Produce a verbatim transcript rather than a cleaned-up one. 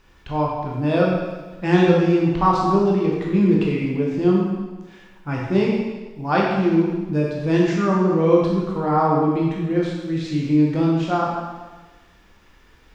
talked of Nev and of the impossibility of communicating with him. I think, like you, that to venture on the road to the corral would be to risk receiving a gunshot.